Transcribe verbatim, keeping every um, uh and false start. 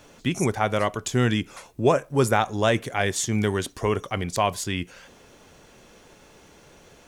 Speaking with had that opportunity, what was that like? I assume there was protocol. I mean, it's obviously